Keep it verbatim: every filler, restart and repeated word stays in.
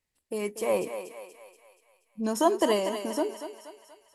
Eh, che, no son tres, no son